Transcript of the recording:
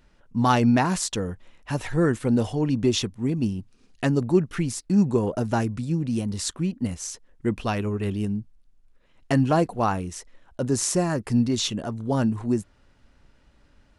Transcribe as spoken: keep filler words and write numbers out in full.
My master hath heard from the holy Bishop Remy and the good priest Ugo of thy beauty and discreetness, replied Aurelian, and likewise of the sad condition of one who is